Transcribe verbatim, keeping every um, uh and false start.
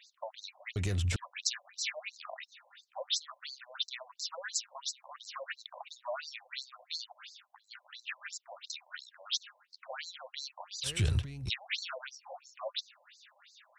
against Georgia.